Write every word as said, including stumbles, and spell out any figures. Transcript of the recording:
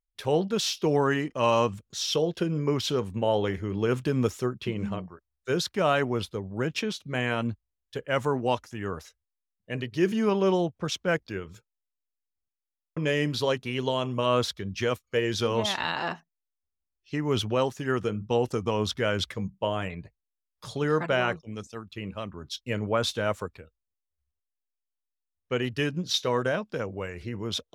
told the story of Sultan Musa of Mali, who lived in the thirteen hundreds. Mm-hmm. This guy was the richest man to ever walk the earth. And to give you a little perspective, names like Elon Musk and Jeff Bezos, yeah. he was wealthier than both of those guys combined, clear Incredible. back in the thirteen hundreds in West Africa. But he didn't start out that way. He was